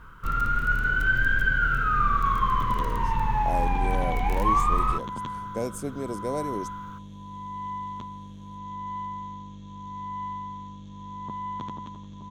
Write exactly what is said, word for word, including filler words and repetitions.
а не говоришь свой текст. Когда ты с людьми разговариваешь,